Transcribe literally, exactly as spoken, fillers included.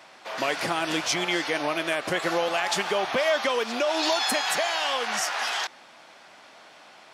Mike Conley Junior again running that pick and roll action. Gobert going no look to Towns.